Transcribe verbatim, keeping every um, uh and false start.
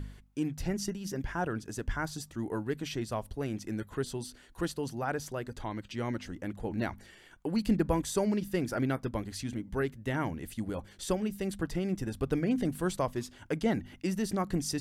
intensities and patterns as it passes through or ricochets off planes in the crystal's, crystal's lattice-like atomic geometry, end quote. Now, we can debunk so many things, I mean not debunk, excuse me, break down, if you will, so many things pertaining to this, but the main thing first off is, again, is this not consistent